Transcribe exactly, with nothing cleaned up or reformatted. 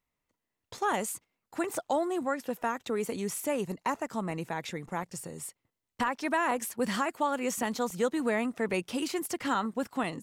Plus, Quince only works with factories that use safe and ethical manufacturing practices. Pack your bags with high-quality essentials you'll be wearing for vacations to come with Quince.